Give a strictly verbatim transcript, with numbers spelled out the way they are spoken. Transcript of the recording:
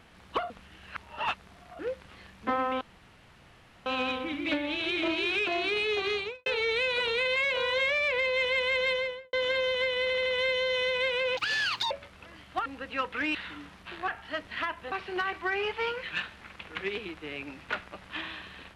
With your breathing. What has happened? Wasn't I breathing? Breathing.